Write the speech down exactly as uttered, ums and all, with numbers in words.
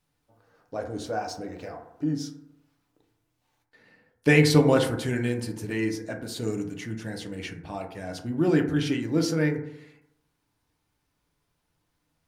Life moves fast. Make it count. Peace. Thanks so much for tuning in to today's episode of the True Transformation Podcast. We really appreciate you listening.